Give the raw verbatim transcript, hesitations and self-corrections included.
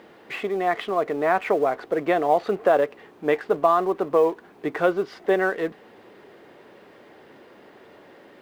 sheeting action like a natural wax, but again, all synthetic. Makes the bond with the boat. Because it's thinner, it